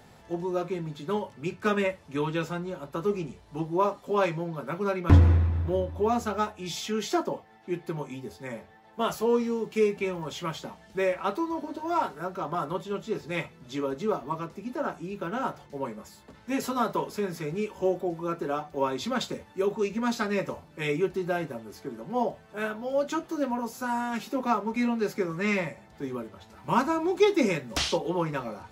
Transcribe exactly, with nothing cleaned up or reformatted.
奥掛道のみっかめ、行者さんに会った時に僕は怖いもんがなくなりました。もう怖さが一周したと言ってもいいですね。まあそういう経験をしました。で、後のことはなんかまあ後々ですね、じわじわ分かってきたらいいかなと思います。で、その後先生に報告がてらお会いしまして、よく行きましたねと、えー、言っていただいたんですけれども、えー、もうちょっとで諸津さん一皮むけるんですけどね、と言われました。まだ向けてへんのと思いながら、